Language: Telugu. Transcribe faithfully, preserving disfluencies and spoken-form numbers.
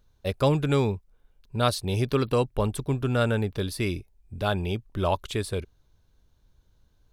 ఎకౌంటును నా స్నేహితులతో పంచుకుంటున్నానని తెలిసి దాన్ని బ్లాక్ చేసారు.